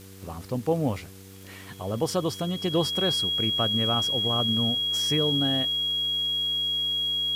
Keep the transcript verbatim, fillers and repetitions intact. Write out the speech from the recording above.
vám v tom pomôže. Alebo sa dostanete do stresu, prípadne vás ovládnu silné